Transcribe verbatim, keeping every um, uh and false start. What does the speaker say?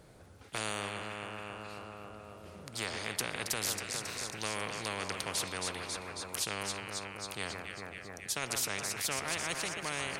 Uh, yeah, it, it does lower, lower the possibilities. So, yeah, it's hard to say. So I, I think my,